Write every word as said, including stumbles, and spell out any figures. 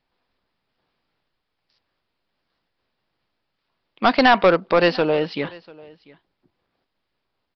Más que nada por, por eso lo decía.